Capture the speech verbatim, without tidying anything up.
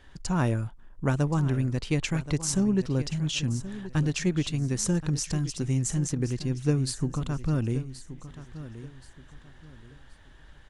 Tyre, rather wondering that he attracted so little attention, and attributing the circumstance to the insensibility of those who got up early,